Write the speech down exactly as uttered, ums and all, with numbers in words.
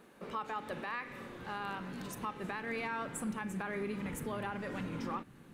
Pop out the back, um, just pop the battery out. Sometimes the battery would even explode out of it when you drop